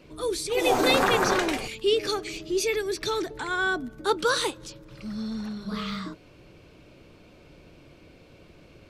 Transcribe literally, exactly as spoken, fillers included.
Oh, Sandy Plankton's on it. He called. He said it was called uh, a butt. Wow.